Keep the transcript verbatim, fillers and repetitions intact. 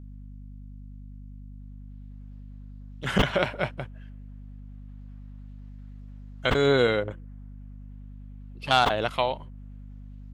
เออใช่แล้วเขา